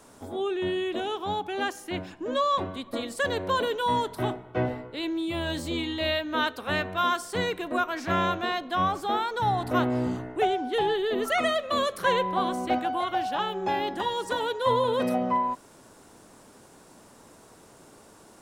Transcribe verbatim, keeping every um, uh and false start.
Voulu le remplacer. Non, dit-il, ce n'est pas le nôtre. Et mieux il aima trépasser que boire jamais dans un autre. Oui, mieux il aima trépasser que boire jamais dans un autre.